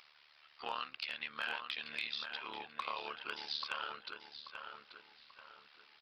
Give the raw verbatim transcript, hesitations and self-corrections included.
One can imagine these two cowardly sons